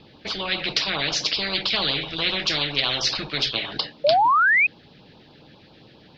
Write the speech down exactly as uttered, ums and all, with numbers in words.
Floyd guitarist Kerry Kelly later joined the Alice Cooper's band.